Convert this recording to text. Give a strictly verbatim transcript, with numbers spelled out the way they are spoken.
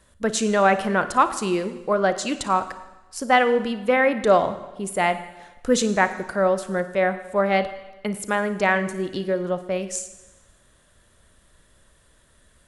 "But you know I cannot talk to you, or let you talk, so that it will be very dull," he said, pushing back the curls from her fair forehead and smiling down into the eager little face.